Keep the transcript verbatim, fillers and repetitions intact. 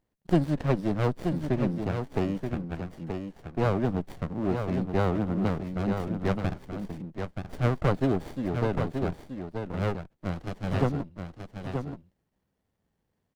政治太严，然后政治太严，然后非常非常非常，不要有任何抢误的声音，不要有任何闹音，不要有不要反声音，不要反。还有把这个室友在楼，这个室友在楼，然后啊他他他，啊他他他。